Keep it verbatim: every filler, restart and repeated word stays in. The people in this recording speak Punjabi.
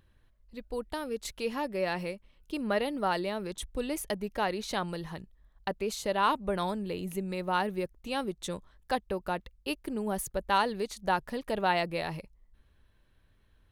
ਰਿਪੋਰਟਾਂ ਵਿੱਚ ਕਿਹਾ ਗਿਆ ਹੈ ਕੀ ਮਰਨ ਵਾਲਿਆਂ ਵਿੱਚ ਪੁਲਿਸ ਅਧਿਕਾਰੀ ਸ਼ਾਮਲ ਹਨ ਅਤੇ ਸ਼ਰਾਬ ਬਣਾਉਣ ਲਈ ਜ਼ਿੰਮੇਵਾਰ ਵਿਅਕਤੀਆਂ ਵਿੱਚੋਂ ਘੱਟੋ ਘੱਟ ਇੱਕ ਨੂੰ ਹਸਪਤਾਲ ਵਿੱਚ ਦਾਖਲ ਕਰਵਾਇਆ ਗਿਆ ਹੈ।